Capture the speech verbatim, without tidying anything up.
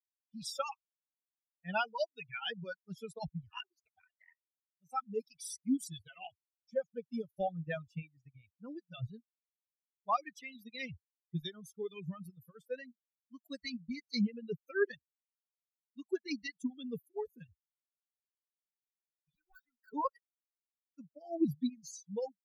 He sucked. And I love the guy, but let's just all be honest about that. Let's not make excuses that, oh, Jeff McNeil falling down changes the game. No, it doesn't. Why would it change the game? Because they don't score those runs in the first inning? Look what they did to him in the third inning. Look what they did to him in the fourth inning. He wasn't good. The ball was being smoked